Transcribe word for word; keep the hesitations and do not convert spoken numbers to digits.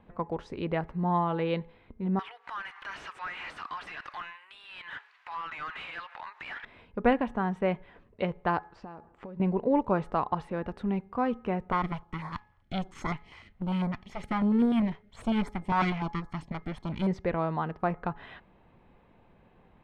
kurssi-ideat maaliin, niin mä lupaan, että tässä vaiheessa asiat on niin paljon helpompia. Jo pelkästään se, että sä voit niin kuin ulkoistaa asioita, että sun ei kaikkea tarvitse tehdä itse, niin se on niin siisti vaihe, että tästä mä pystyn inspiroimaan, että vaikka